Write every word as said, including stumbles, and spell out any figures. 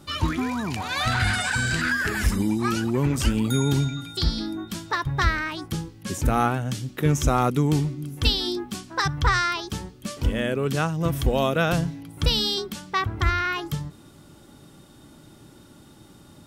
Joãozinho, sim, papai. Está cansado? Sim, papai. Quer olhar lá fora?